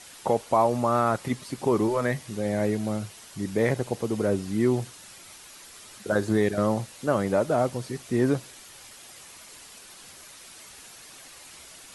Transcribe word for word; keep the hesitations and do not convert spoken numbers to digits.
copar uma tríplice coroa, né? Ganhar aí uma Liberta, Copa do Brasil, Brasileirão. Não, ainda dá, com certeza.